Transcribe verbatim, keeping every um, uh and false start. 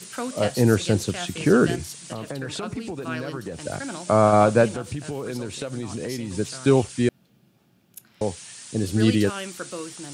uh, inner sense of security. Um, and there's some people that never get that. Uh, that there are people in their seventies and eighties that still feel in his media.